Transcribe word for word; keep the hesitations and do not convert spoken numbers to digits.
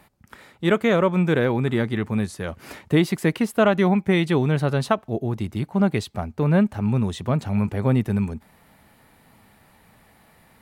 이렇게 여러분들의 오늘 이야기를 보내주세요. 데이식스의 키스타라디오 홈페이지 오늘 사전 샵 오오디디 코너 게시판 또는 단문 오십 원, 장문 백 원이 드는 문